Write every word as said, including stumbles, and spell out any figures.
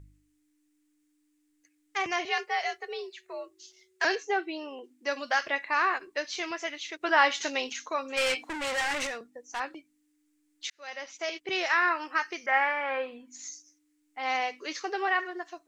É, na Janta eu também, tipo, antes de eu vir, de eu mudar pra cá, eu tinha uma certa dificuldade também de comer comida na janta, sabe? Tipo, era sempre, ah, um Rapidez. É, isso quando eu morava na faculdade.